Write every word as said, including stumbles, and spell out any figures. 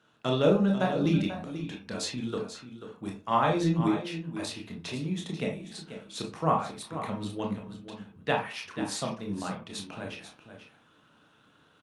Alone at that leading boat does he look, with eyes in which, as he continues to gaze, surprise becomes wonderment, dashed with something like displeasure.